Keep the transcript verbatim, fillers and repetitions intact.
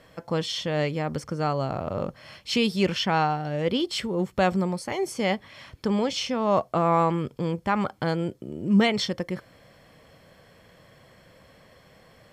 Також, я би сказала, ще гірша річ в певному сенсі, тому що е, там менше таких